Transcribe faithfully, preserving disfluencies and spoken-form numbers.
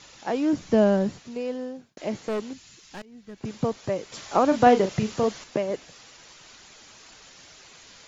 I use the snail essence. I use the pimple patch. I want to buy the pimple patch.